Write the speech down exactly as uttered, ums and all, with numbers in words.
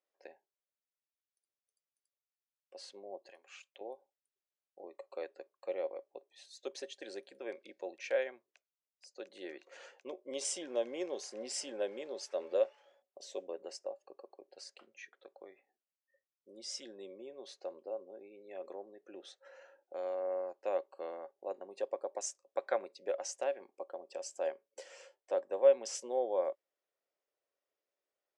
Посмотрим, что... Ой, какая-то корявая подпись. сто пятьдесят четыре закидываем и получаем сто девять. Ну, не сильно минус, не сильно минус там, да. Особая доставка, какой-то скинчик такой. Не сильный минус там, да, но и не огромный плюс. А, так, а, ладно, мы тебя пока, пос... пока мы тебя оставим, пока мы тебя оставим. Так, давай мы снова...